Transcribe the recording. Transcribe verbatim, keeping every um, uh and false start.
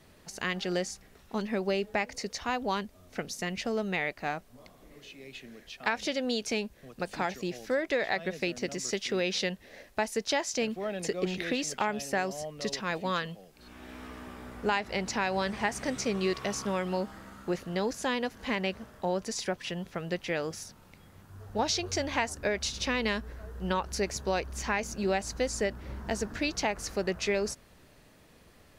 Los Angeles on her way back to Taiwan from Central America. After the meeting, McCarthy further aggravated the situation by suggesting to increase arms sales to Taiwan. Life in Taiwan has continued as normal, with no sign of panic or disruption from the drills. Washington has urged China not to exploit Tsai's U S visit as a pretext for the drills